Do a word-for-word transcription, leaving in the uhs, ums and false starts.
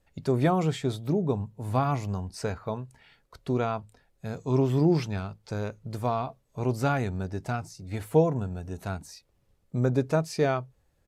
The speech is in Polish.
I to wiąże się z drugą ważną cechą, która rozróżnia te dwa rodzaje medytacji, dwie formy medytacji. Medytacja